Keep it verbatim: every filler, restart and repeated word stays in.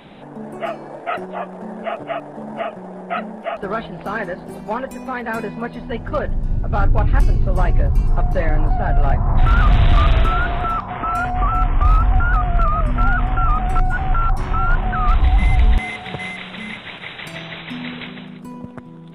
The Russian scientists wanted to find out as much as they could about what happened to Laika up there in the satellite.